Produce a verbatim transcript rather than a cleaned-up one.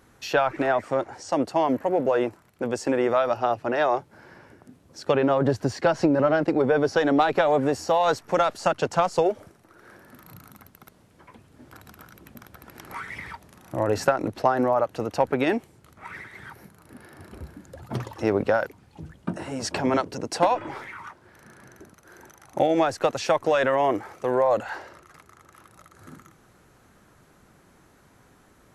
Shark now for some time, probably in the vicinity of over half an hour. Scotty and I were just discussing that I don't think we've ever seen a mako of this size put up such a tussle. All right, he's starting to plane right up to the top again. Here we go. He's coming up to the top. Almost got the shock leader on the rod.